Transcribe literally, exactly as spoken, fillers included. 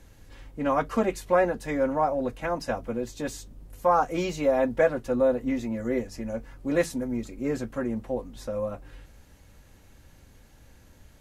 You know, I could explain it to you and write all the counts out, but it's just far easier and better to learn it using your ears. You know, we listen to music. Ears are pretty important. So. Uh,